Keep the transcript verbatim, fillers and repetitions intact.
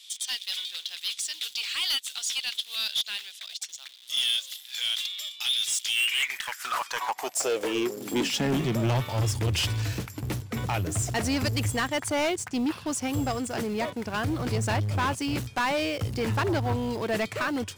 Zeit, während wir unterwegs sind. Und die Highlights aus jeder Tour schneiden wir für euch zusammen. Ihr hört alles. Die Regentropfen auf der Kapuze, wie, wie Shell im Laub ausrutscht. Alles. Also hier wird nichts nacherzählt. Die Mikros hängen bei uns an den Jacken dran. Und ihr seid quasi bei den Wanderungen oder der Kanutour